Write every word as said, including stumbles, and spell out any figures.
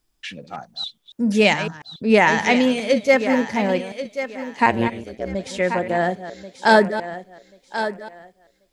at times. Yeah, yeah. I mean, it definitely kind of like it definitely having like a mixture of like a, a, a, a